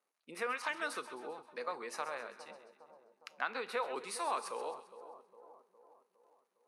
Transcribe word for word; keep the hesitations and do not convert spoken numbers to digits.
인생을 살면서도 내가 왜 살아야 하지? 난도대체 어디서 와서